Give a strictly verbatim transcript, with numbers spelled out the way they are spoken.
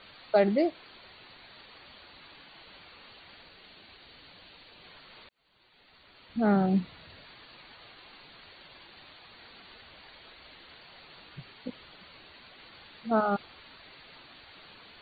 कर दे। हाँ हाँ